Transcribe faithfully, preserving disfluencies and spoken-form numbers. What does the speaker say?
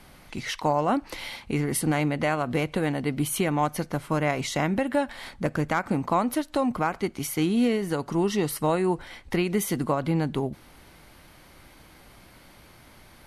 škola, izveli su naime dela Beethovena, Debussyja, Mozarta, Forea i Schönberga. Dakle, takvim koncertom kvartet Isaije je zaokružio svoju trideset godina dugu